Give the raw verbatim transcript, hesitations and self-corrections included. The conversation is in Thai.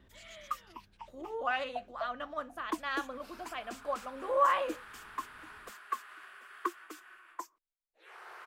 โอ้ยกูเอาน้ำมนต์สาดหน้ามึงแล้วกูจะใส่น้ำกรดลงด้วย